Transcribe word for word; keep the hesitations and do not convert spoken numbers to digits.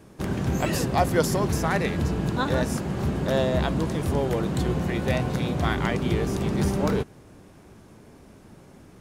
I'm, I feel so excited. Uh-huh. Yes, uh, I'm looking forward to presenting my ideas in this forum.